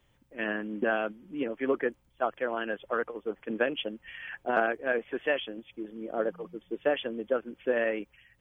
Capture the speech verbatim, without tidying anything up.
And, uh, you know, if you look at South Carolina's Articles of Convention, uh, uh, secession, excuse me, Articles of Secession, it doesn't say